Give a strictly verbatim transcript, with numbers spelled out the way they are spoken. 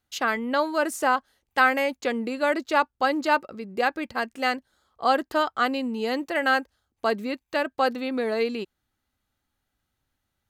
शाण्णव वर्सा ताणें चंडीगढच्या पंजाब विद्यापीठांतल्यान अर्थ आनी नियंत्रणांत पदव्युत्तर पदवी मेळयली.